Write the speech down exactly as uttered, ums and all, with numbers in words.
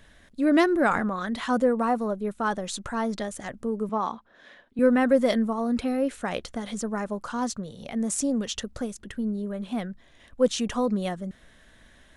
You remember, Armand, how the arrival of your father surprised us at Bougival. You remember the involuntary fright that his arrival caused me, and the scene which took place between you and him, which you told me of in